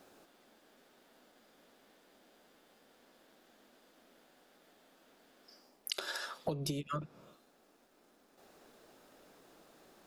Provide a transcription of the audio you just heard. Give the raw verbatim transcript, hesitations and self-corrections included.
Oddio.